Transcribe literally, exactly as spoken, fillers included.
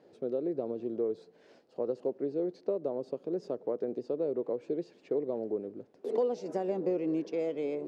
მედალი დამაჯილდოეს სხვადასხვა პრიზებით და დამასახელეს საკვატენტისა და ევროკავშირის რჩეულ გამოგონებლად. სკოლაში ძალიან ბევრი ნიჭიერი